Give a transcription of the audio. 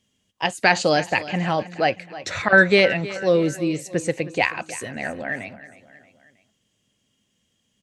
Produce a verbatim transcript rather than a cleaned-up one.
a specialist that can help like target and close these specific gaps in their learning.